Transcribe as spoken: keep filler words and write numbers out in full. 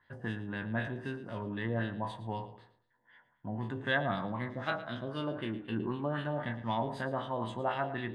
في الماتريسز أو اللي هي المصفوفات، موجودة فيها وما كانش حد. أنا عايز أقول لك ال الأونلاين ده ما كانش معروف ساعتها خالص ولا حد بي